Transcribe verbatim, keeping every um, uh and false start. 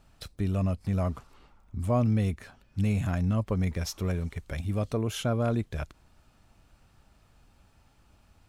pillanatnyilag. Van még néhány nap, amíg ez tulajdonképpen hivatalossá válik, tehát